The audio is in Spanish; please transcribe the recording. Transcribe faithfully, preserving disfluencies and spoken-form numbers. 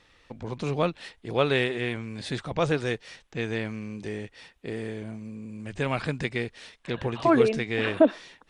Vosotros igual, igual eh, eh, sois capaces de, de, de, de eh, meter más gente que, que el político Jolín. este que